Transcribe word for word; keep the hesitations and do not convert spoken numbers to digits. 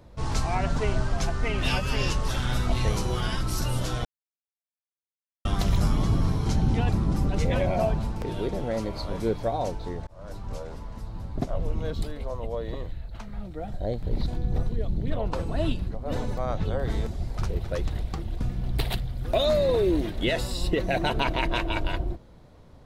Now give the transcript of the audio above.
I seen, I seen, I seen, I seen. Good, that's yeah. good, Coach. We done ran into some good frogs here. Nice, bro. How we missed these on the way in? I don't know, bro. Hey, we on, we on the way. Don't have to find there yet. They face me. Oh, yes.